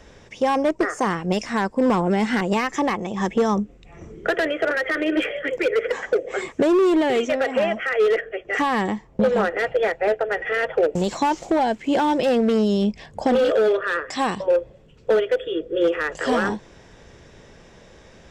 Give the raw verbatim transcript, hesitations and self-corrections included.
พี่อ้อมได้ปรึกษาไหมคะคุณหมอไหมหายากขนาดไหนคะพี่อ้อมก็ตอนนี้สภากาชาติไม่มีไม่มีเลยถุงไม่มีเลยใช่ไหมคะในประเทศไทยเลยค่ะคุณหมอน่าจะอยากได้ประมาณห้าถุงในครอบครัวพี่อ้อมเองมีคนมีโอค่ะค่ะโอนี่ก็ฉีดมีค่ะแต่ว่า